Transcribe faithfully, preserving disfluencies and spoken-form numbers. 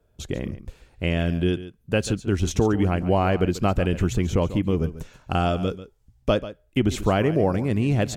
game. And it, that's a, there's a story behind why, but it's not that interesting, so I'll keep moving. Um, but it was Friday morning, and he had